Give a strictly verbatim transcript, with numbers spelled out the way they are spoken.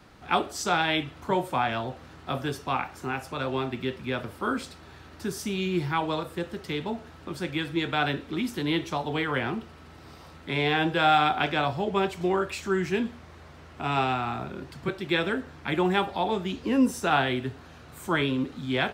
outside profile of this box, and that's what I wanted to get together first to see how well it fit the table. Looks like it gives me about an, at least an inch all the way around. And uh, I got a whole bunch more extrusion uh, to put together. I don't have all of the inside frame yet.